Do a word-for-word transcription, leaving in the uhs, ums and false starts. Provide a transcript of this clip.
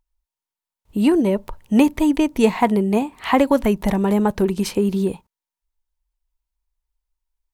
U N E P nĩ ĩteithĩtie hanene harĩ gũthaitĩra marĩa matũrigicĩirie.